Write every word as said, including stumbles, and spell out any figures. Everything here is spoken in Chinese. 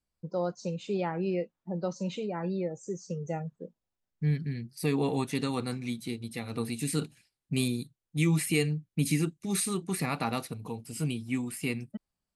很多情绪压抑，很多情绪压抑的事情这样子。嗯嗯，所以我我觉得我能理解你讲的东西，就是你优先，你其实不是不想要达到成功，只是你优先